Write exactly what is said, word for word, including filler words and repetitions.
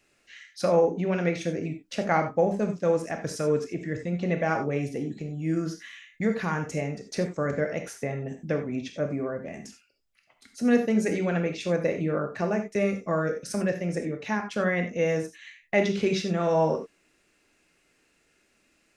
So you want to make sure that you check out both of those episodes if you're thinking about ways that you can use your content to further extend the reach of your event. Some of the things that you want to make sure that you're collecting, or some of the things that you're capturing, is educational